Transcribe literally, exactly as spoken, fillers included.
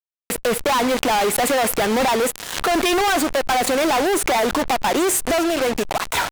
Este año, el clavadista Sebastián Morales continúa su preparación en la búsqueda del Copa París dos mil veinticuatro.